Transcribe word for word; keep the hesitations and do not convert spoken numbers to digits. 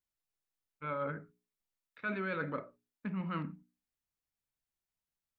آه، خلي بالك بقى. المهم،